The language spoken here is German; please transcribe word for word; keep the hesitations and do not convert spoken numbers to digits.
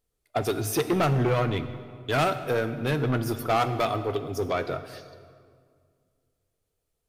Also, es ist ja immer 'n Learning, ja, ähm, ne, wenn man diese Fragen beantwortet und so weiter.